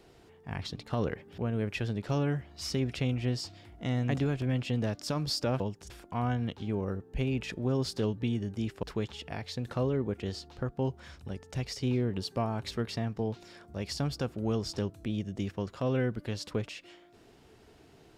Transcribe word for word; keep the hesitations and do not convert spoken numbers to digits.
accent color. When we have chosen the color, save changes, and I do have to mention that some stuff on your page will still be the default Twitch accent color, which is purple, like the text here, this box for example. Like some stuff will still be the default color because Twitch